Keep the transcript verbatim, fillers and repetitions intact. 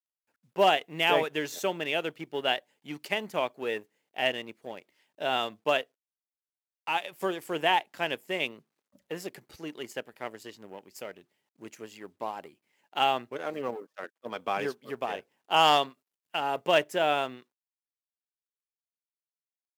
But now right. there's so many other people that you can talk with at any point. Um, but I for for that kind of thing, this is a completely separate conversation than what we started, which was your body. Um, I don't even know where we started. Oh, my body. Your, your body. Yeah. Um, uh, but um,